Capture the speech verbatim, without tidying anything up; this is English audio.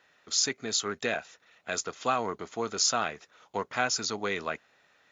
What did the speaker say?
sickness or death, as the flower before the scythe, or passes away like